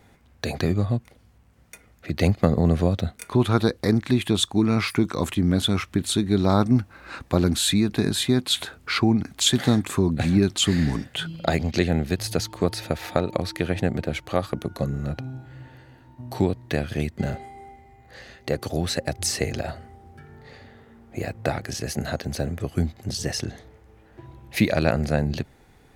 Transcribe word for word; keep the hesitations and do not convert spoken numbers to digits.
Denkt er überhaupt? Wie denkt man ohne Worte? Kurt hatte endlich das Gulaschstück auf die Messerspitze geladen, balancierte es jetzt, schon zitternd vor Gier zum Mund. Eigentlich ein Witz, dass Kurts Verfall ausgerechnet mit der Sprache begonnen hat. Kurt der Redner, der große Erzähler. Wie er da gesessen hat in seinem berühmten Sessel. Wie alle an seinen Lippen